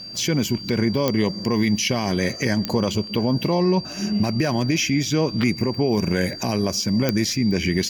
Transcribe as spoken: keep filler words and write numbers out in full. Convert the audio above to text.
sul territorio provinciale è ancora sotto controllo, ma abbiamo deciso di proporre all'Assemblea dei Sindaci che